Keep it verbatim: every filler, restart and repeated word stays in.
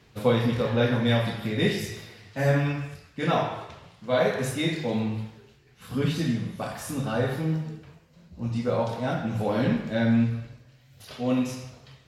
Da freue ich mich doch gleich noch mehr auf die Predigt. Ähm, genau, weil es geht um Früchte, die wachsen, reifen und die wir auch ernten wollen. Ähm, und